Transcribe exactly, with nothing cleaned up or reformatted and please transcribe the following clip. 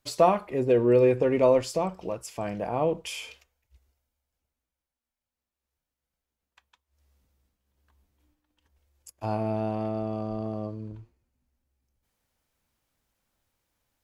stock? Is it really a thirty dollar stock? Let's find out. Um,